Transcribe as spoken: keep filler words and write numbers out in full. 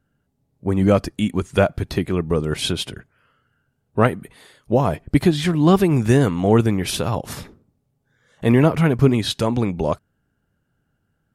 when you got to eat with that particular brother or sister. Right? Why? Because you're loving them more than yourself. And you're not trying to put any stumbling block